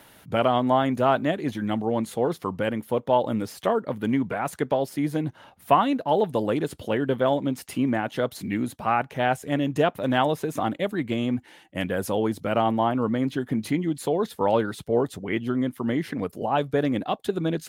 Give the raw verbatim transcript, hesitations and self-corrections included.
bet online dot net is your number one source for betting football and the start of the new basketball season. Find all of the latest player developments, team matchups, news, podcasts, and in-depth analysis on every game. And as always, BetOnline remains your continued source for all your sports wagering information with live betting and up-to-the-minute